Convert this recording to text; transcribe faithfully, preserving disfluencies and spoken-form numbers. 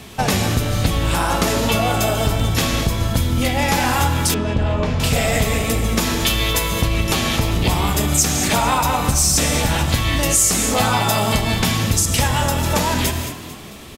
Hollywood, yeah, I'm doing okay. Wanted to call and say I miss you all.